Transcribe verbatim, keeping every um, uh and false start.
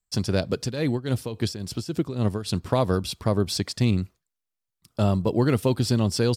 listen to that. But today we're going to focus in specifically on a verse in Proverbs, Proverbs sixteen. Um, but we're going to focus in on sales